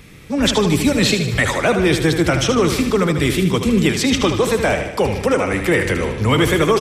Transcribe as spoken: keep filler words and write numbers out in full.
Unas condiciones inmejorables desde tan solo el cinco noventa y cinco T I M y el seis con doce T A E. Compruébalo y créetelo. nueve cero dos